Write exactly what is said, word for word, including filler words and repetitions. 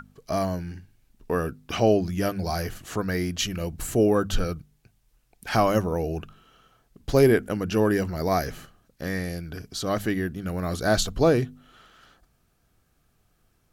um, or whole young life from age, you know, four to however old, played it a majority of my life. And so I figured, you know, when I was asked to play,